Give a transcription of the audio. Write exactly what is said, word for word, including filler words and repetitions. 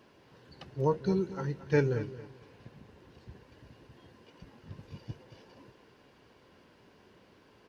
What'll I tell him?